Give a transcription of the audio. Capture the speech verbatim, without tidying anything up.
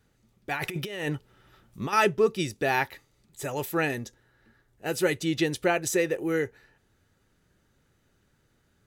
Back again. MyBookie's back. Tell a friend. That's right, D J's proud to say that we're